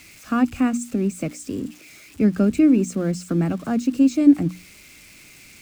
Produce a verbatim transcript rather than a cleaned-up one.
Podcast three sixty, your go-to resource for medical education and